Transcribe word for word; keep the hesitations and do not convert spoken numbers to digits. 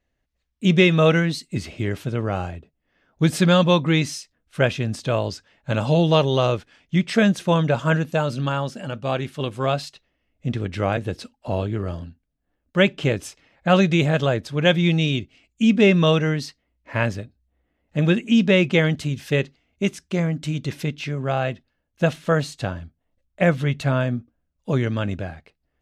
eBay Motors is here for the ride. With some elbow grease, fresh installs, and a whole lot of love, you transformed one hundred thousand miles and a body full of rust into a drive that's all your own. Brake kits, L E D headlights, whatever you need, eBay Motors has it. And with eBay Guaranteed Fit, it's guaranteed to fit your ride the first time, every time, or your money back.